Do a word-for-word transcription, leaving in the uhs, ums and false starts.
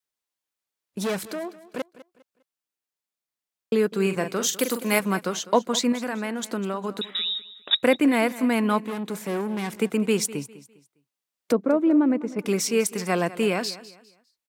Γι' αυτό πρέπει του ύδατος και του πνεύματος, όπως είναι γραμμένο στον λόγο του, πρέπει να έρθουμε ενώπιον του Θεού με αυτή την πίστη. Το πρόβλημα με τις εκκλησίες της Γαλατίας